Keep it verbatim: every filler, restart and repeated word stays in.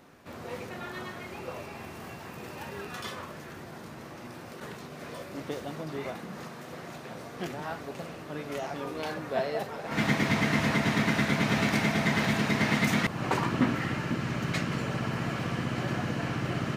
Untuk langsung di Pak. Nah, bukan perhiasan dengan bayar.